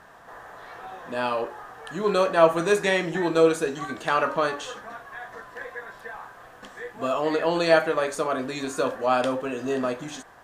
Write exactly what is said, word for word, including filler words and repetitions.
Now, you will note now for this game, you will notice that you can counter punch, but only only after like somebody leaves itself wide open, and then like you should.